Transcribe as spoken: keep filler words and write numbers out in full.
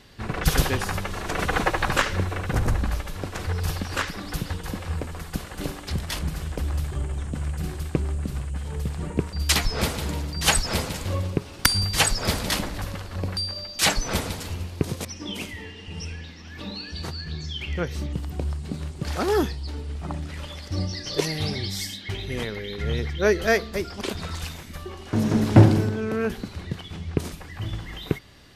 Shit this. Nice. Ah! Nice. Here it is. Hey, hey, hey! What the